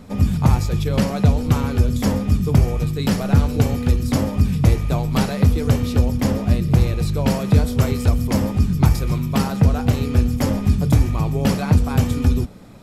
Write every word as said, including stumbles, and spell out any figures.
I said sure, I don't mind at all. The water's deep but I'm walking tall. It don't matter if you're rich or poor. Ain't here to score, just raise the floor. Maximum bar's what I aiming for. I do my war dance back to the